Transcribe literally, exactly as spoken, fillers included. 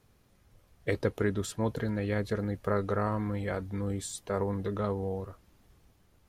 Это предусмотрено ядерной программой одной из сторон Договора.